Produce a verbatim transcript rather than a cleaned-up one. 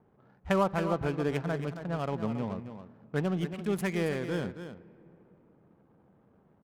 해와 달과 별들에게 하나님을 찬양하라고 명령하고. 왜냐하면 이 피조 세계를